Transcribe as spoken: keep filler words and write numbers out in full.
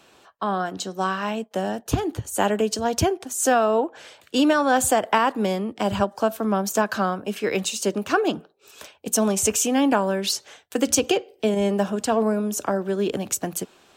on July the tenth, Saturday, July tenth. So email us at admin at help club for moms dot com if you're interested in coming. It's only sixty-nine dollars for the ticket, and the hotel rooms are really inexpensive.